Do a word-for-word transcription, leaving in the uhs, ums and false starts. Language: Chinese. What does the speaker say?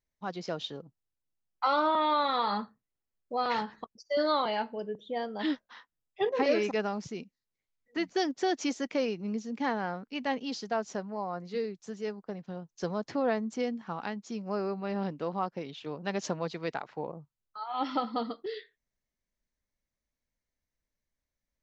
话就消失了。啊，哇，好深奥呀！我的天呐，真的还有一没有想，个东西，这这这其实可以，你是看啊，一旦意识到沉默，你就直接不跟你朋友，怎么突然间好安静？我以为我们有很多话可以说，那个沉默就被打破了。哦，